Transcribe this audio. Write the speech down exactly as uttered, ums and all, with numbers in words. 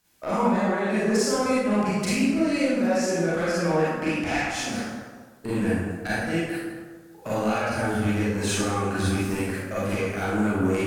Oh man, right? In this song, you know, be deeply invested in the present moment, be passionate. Amen. I think a lot of times we get this wrong because we think, okay, I'm gonna wait